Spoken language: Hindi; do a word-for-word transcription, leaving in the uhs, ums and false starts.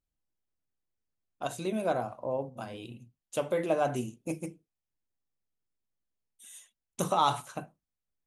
असली में करा ओ भाई, चपेट लगा दी। तो आपका